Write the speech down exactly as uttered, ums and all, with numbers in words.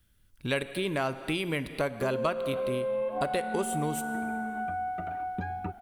ਲੜਕੀ ਨਾਲ ਤੀਹ ਮਿੰਟ ਤੱਕ ਗੱਲਬਾਤ ਕੀਤੀ ਅਤੇ ਉਸ ਨੂੰ